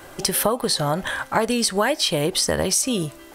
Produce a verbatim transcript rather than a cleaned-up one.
to focus on are these white shapes that I see.